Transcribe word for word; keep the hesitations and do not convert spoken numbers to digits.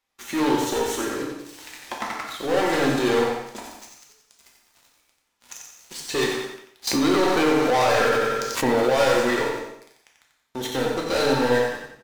fuel to flow freely. So what I'm going to do is take a little bit of wire from a wire wheel. I'm just going to put that in there